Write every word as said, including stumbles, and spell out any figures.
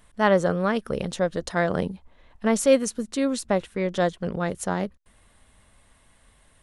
"That is unlikely," interrupted Tarling, "and I say this with due respect for your judgment, Whiteside.